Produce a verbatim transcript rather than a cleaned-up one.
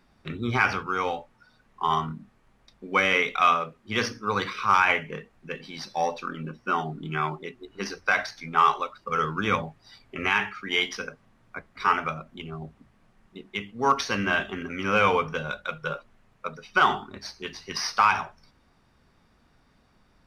and he has a real um, way of, he doesn't really hide that, that he's altering the film. You know, it, his effects do not look photoreal, and that creates a, a kind of a, you know, it, it works in the in the milieu of the of the of the film. It's it's his style.